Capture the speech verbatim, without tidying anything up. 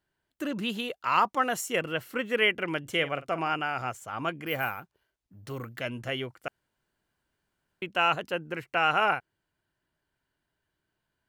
त्रिभिः आपणस्य रेफ्रिजिरेटर् मध्ये वर्तमानाः सामग्र्यः दुर्गन्धयुक्ताः च दृष्टाः।